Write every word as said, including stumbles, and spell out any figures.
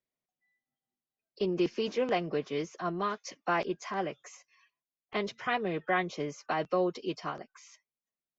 Individual languages are marked by italics, and primary branches by bold italics.